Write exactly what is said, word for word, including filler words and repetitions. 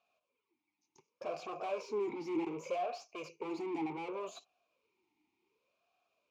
Els locals no residencials disposen de lavabos